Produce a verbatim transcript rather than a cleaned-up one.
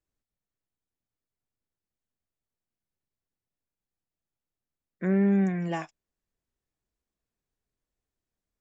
Mm, la